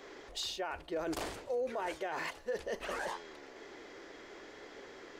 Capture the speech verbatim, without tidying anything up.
Shotgun. Oh my god.